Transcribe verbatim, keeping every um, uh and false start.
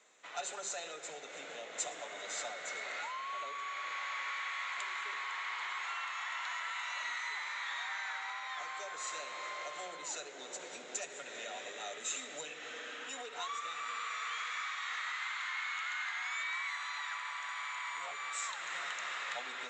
I just want to say hello to all the people on top on the side too. Hello. I've got to say, I've already said it once, but you definitely are the loudest. You win. You win hands down. Right. On with the